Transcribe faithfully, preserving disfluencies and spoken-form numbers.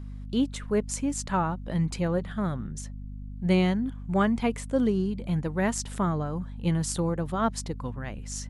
Each whips his top until it hums. Then one takes the lead and the rest follow in a sort of obstacle race.